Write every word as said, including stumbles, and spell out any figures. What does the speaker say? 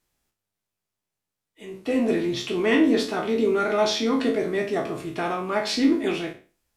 Entendre l'instrument i establir-hi una relació que permeti aprofitar al màxim els recursos.